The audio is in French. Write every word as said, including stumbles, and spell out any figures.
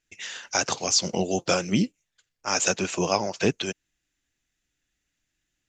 à trois cents euros par nuit, ah, ça te fera en fait